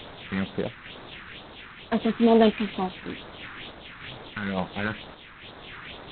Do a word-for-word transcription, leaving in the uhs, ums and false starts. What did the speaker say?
Bien sûr. Un sentiment d'impuissance, oui. Alors, à la